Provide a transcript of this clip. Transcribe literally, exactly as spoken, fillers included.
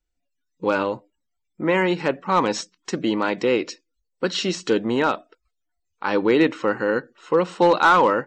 Well, Mary had promised to be my date, but she stood me up. I waited for her for a full hour